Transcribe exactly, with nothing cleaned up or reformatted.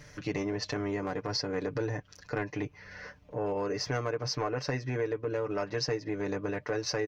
की रेंज में इस टाइम ये हमारे पास अवेलेबल है करंटली। और इसमें हमारे पास स्मॉलर साइज़ भी अवेलेबल है और लार्जर साइज़ भी अवेलेबल है। Twelve size